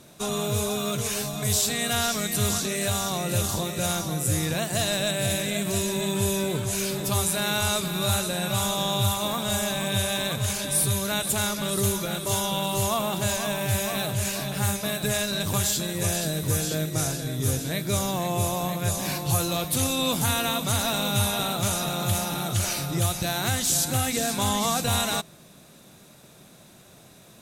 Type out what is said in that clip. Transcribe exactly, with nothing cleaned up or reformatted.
میشینم تو خیال خودم زیر ایوون، تازه اول راهه، صورتم رو به ماهه، همه دل خوشیه دل من یه نگاهه. حالا تو حرمم یاد عشقای مادرم